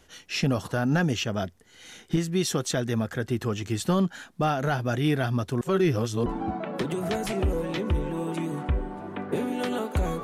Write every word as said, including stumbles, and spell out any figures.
شناخته نمی شود. حزب سوسیال دموکراتی تاجیکستان با رهبری رحمت الله فریحی